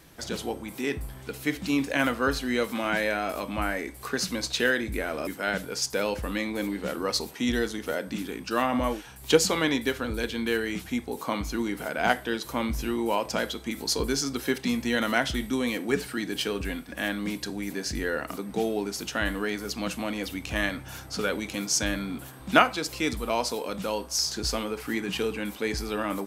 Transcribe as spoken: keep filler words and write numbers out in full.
That's just what we did. The fifteenth anniversary of my uh, of my Christmas charity gala. We've had Estelle from England, we've had Russell Peters, we've had D J Drama. Just so many different legendary people come through. We've had actors come through, all types of people. So this is the fifteenth year, and I'm actually doing it with Free the Children and Me to We this year. The goal is to try and raise as much money as we can so that we can send not just kids but also adults to some of the Free the Children places around the world.